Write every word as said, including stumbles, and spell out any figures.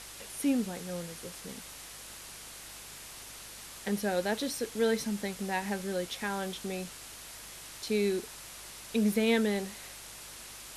it seems like no one is listening. And so that's just really something that has really challenged me to examine